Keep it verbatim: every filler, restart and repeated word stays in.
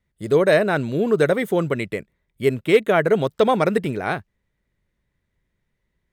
இதோட நான் மூணு தடவை ஃபோன் பண்ணிட்டேன். என் கேக் ஆர்டர மொத்தமா மறந்துட்டீங்களா?